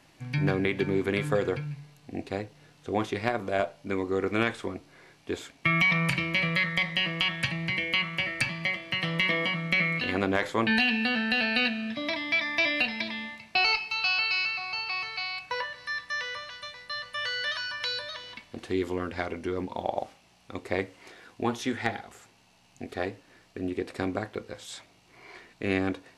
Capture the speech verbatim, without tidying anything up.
No need to move any further. Okay, so once you have that, then we'll go to the next one. Just and the next one. Until you've learned how to do them all. Okay, once you have, okay, then you get to come back to this. And